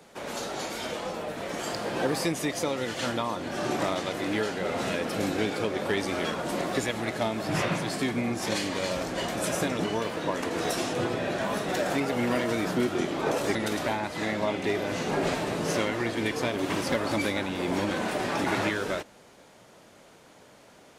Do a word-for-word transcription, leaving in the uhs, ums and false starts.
Ever since the accelerator turned on, uh, like a year ago, uh, it's been really totally crazy here. Because everybody comes and sends their students, and uh, it's the center of the world for particles. Things have been running really smoothly. They're going really fast, we're getting a lot of data. So everybody's really excited. We can discover something any moment. You can hear about